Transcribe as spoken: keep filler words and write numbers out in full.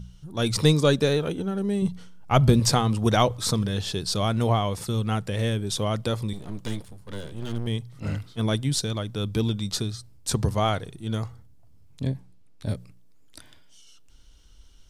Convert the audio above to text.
like things like that. Like, you know what I mean? I've been times without some of that shit, so I know how it feel not to have it. So I definitely, I'm thankful for that. You know what I mean? Nice. And like you said, like the ability to to provide it. You know? Yeah. Yep.